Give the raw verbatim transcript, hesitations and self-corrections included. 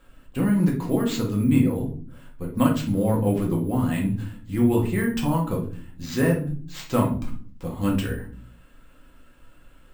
During the course of the meal, but much more over the wine, you will hear talk of Zeb Stump the hunter.